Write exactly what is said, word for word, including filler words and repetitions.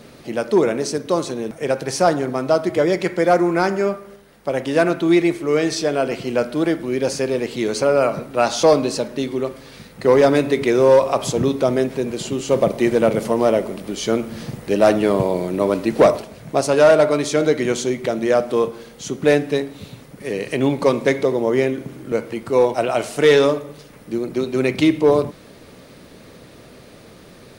legislatura. En ese entonces era tres años el mandato y que había que esperar un año para que ya no tuviera influencia en la legislatura y pudiera ser elegido. Esa era la razón de ese artículo, que obviamente quedó absolutamente en desuso a partir de la reforma de la Constitución del año noventa y cuatro. Más allá de la condición de que yo soy candidato suplente, eh, en un contexto, como bien lo explicó Alfredo, de un, de un, de un equipo